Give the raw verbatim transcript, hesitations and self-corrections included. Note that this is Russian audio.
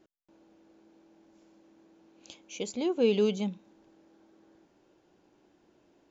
счастливые люди